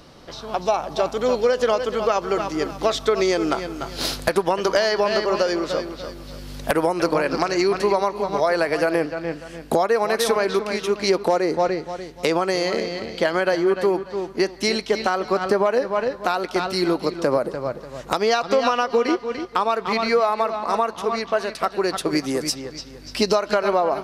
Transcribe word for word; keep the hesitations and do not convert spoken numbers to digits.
আব্বা যতটুকু করেছেন অতটুকু আপলোড দিয়েন, কষ্ট নিয়েন না। একটু বন্ধ এই বন্ধ করে দাও এগুলো সব, একটু বন্ধ করেন। মানে ইউটিউব আমার খুব ভয় লাগে জানেন, করে অনেক সময় লুকিয়ে চুকিয়ে করে। এই মানে ক্যামেরা ইউটিউব যে তিলকে তাল করতে পারে, তালকে তিলও করতে পারে। আমি এত মানা করি, আমার ভিডিও আমার আমার ছবির পাশে ঠাকুরের ছবি দিয়েছি, কি দরকার রে বাবা?